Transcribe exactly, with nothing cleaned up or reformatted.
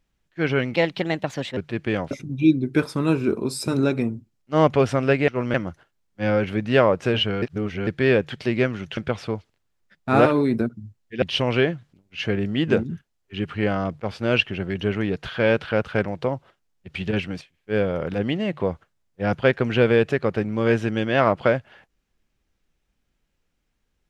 Que je ne... Quel, quel main perso je fais? Le T P en fait. Changer de personnage au sein de la game. Non, pas au sein de la game, toujours le même. Mais euh, je veux dire, tu sais, je, je T P à toutes les games, je joue tout le perso. Et là, Ah oui, d'accord. et là, de changer. Je suis allé mid. Oui. Et j'ai pris un personnage que j'avais déjà joué il y a très très très longtemps. Et puis là, je me suis fait euh, laminer, quoi. Et après, comme j'avais été, quand t'as une mauvaise M M R, après,